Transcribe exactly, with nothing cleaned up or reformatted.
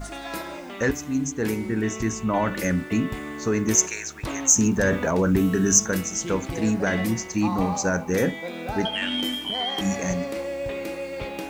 Else means the linked list is not empty. So in this case, we can see that our linked list consists of three values, three nodes are there with them, E and E.